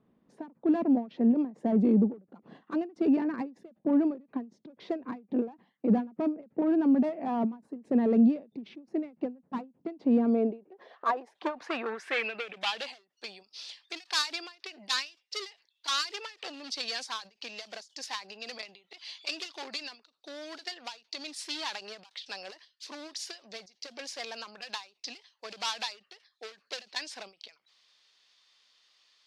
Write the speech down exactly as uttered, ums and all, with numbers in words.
Circular മോഷനിൽ massage ചെയ്ത് കൊടുക്കാം. അങ്ങനെ ചെയ്യാൻ ഐസ് എപ്പോഴും ഒരു കൺസ്ട്രക്ഷൻ ആയിട്ടുള്ള ഇതാണ്. അപ്പം എപ്പോഴും നമ്മുടെ മസിൽസിന് അല്ലെങ്കിൽ ടിഷ്യൂസിനെയൊക്കെ ഒന്ന് ടൈറ്റൻ ചെയ്യാൻ വേണ്ടിയിട്ട് ഐസ് ക്യൂബ്സ് യൂസ് ചെയ്യുന്നത് ഒരുപാട് ഹെൽപ്പ് ചെയ്യും. പിന്നെ കാര്യമായിട്ട് ഡയറ്റിൽ കാര്യമായിട്ടൊന്നും ചെയ്യാൻ സാധിക്കില്ല ബ്രസ്റ്റ് സാഗിങ്ങിന് വേണ്ടിയിട്ട്, എങ്കിൽ കൂടി നമുക്ക് കൂടുതൽ വൈറ്റമിൻ സി അടങ്ങിയ ഭക്ഷണങ്ങൾ, ഫ്രൂട്ട്സ്, വെജിറ്റബിൾസ് എല്ലാം നമ്മുടെ ഡയറ്റിൽ ഒരുപാടായിട്ട് ഉൾപ്പെടുത്താൻ ശ്രമിക്കണം.